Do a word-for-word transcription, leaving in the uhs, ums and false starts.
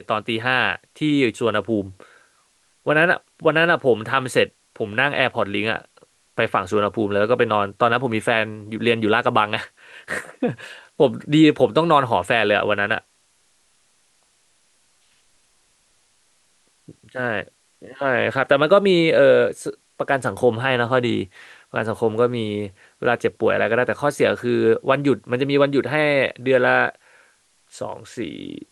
ตอนตีห้าที่สุวรรณภูมิวันนั้นอ่ะวันนั้นอ่ะผมทำเสร็จผมนั่งแอร์พอร์ตลิงก์อ่ะไปฝั่งสุวรรณภูมิแล้วก็ไปนอนตอนนั้นผมมีแฟนอยู่เรียนอยู่ลาดกระบังไงผมดีผมต้องนอนหอแฟนเลยอะวันนั้นอ่ะใช่ใช่ครับแต่มันก็มีเอ่อสประกันสังคมให้นะข้อดีประกันสังคมก็มีเวลาเจ็บป่วยอะไรก็ได้แต่ข้อเสียคือวันหยุดมันจะมีวันหยุดให้เดือนละสองสี่